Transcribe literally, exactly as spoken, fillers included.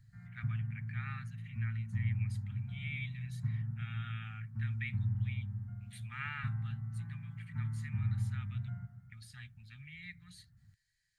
trabalho para casa, finalizei umas planilhas, uh, também concluí uns mapas. Então, meu final de semana, sábado, eu saí com os amigos.